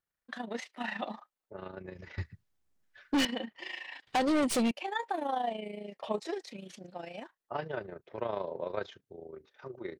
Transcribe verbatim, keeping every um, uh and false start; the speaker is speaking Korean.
가고 싶어요. 아 네네. 아니면 지금 캐나다에 거주 중이신 거예요? 아니요, 아니요. 돌아와 가지고 이제 한국에